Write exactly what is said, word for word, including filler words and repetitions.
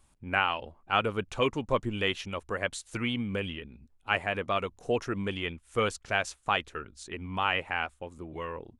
Now, out of a total population of perhaps three million, I had about a quarter million first-class fighters in my half of the world.